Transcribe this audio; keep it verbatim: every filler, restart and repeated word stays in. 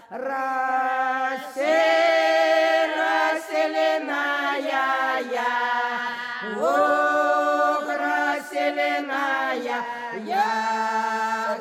Росе, расселеная я, ох, расселеная я.